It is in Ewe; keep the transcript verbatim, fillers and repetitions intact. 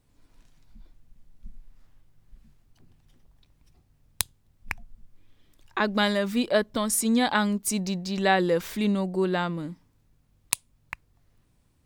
Agbalẽvi etɔ̃ si nye aŋutiɖiɖi la le fli nogo la me.